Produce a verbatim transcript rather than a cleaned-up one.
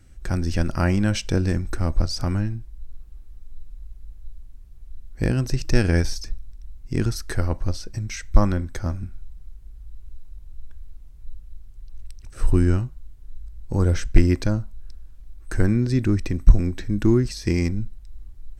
kann sich an einer Stelle im Körper sammeln, während sich der Rest Ihres Körpers entspannen kann. Früher oder später können Sie durch den Punkt hindurch sehen,